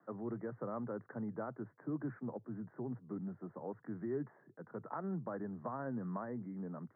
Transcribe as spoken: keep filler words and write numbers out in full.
Er wurde gestern Abend als Kandidat des türkischen Oppositionsbündnisses ausgewählt. Er tritt an bei den Wahlen im Mai gegen den amtierenden